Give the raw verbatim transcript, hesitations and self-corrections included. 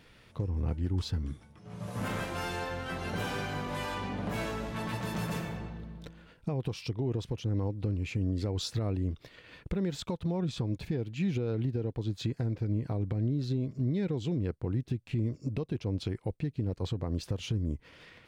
koronavírusem. A oto szczegóły. Rozpoczynamy od doniesień z Australii. Premier Scott Morrison twierdzi, że lider opozycji Anthony Albanese nie rozumie polityki dotyczącej opieki nad osobami starszymi.